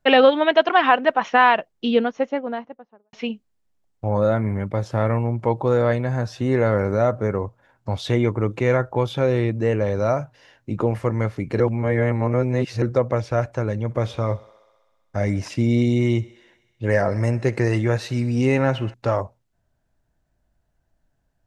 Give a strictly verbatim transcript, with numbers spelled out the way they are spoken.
que luego de un momento a otro me dejaron de pasar y yo no sé si alguna vez te pasó algo así. Joda, a mí me pasaron un poco de vainas así, la verdad, pero no sé, yo creo que era cosa de, de la edad y conforme fui, creo que me no me hice a pasar hasta el año pasado. Ahí sí, realmente quedé yo así bien asustado.